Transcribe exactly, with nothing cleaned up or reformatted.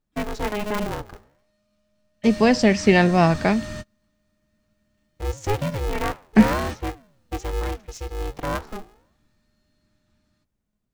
Y puede ser sin albahaca. ¿En serio, señora? Eso fue difícil mi trabajo.